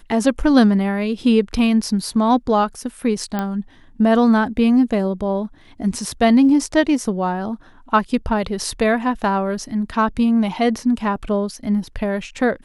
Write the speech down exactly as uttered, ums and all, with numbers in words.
As a preliminary, he obtained some small blocks of freestone, metal not being available, and suspending his studies a while, occupied his spare half hours in copying the heads and capitals in his parish church.